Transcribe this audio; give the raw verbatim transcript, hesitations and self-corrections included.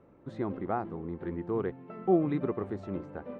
sia un privato, un imprenditore o un libero professionista,